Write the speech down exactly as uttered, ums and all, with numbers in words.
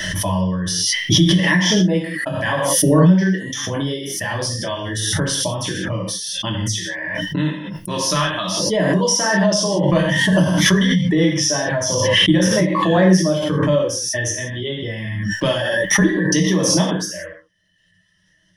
followers. He can actually make about four hundred twenty-eight thousand dollars per sponsored post on Instagram. Mm, little side hustle. Yeah, a little side hustle, but a pretty big side hustle. He doesn't make quite as much per post as N B A Game, but pretty ridiculous numbers there.